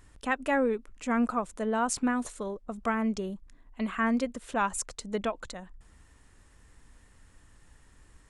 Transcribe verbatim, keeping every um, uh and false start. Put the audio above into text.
Khepgarup drank off the last mouthful of brandy and handed the flask to the doctor.